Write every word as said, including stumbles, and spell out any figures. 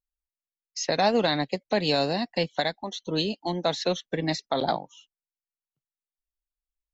Serà durant aquest període que hi farà construir un dels seus primers palaus.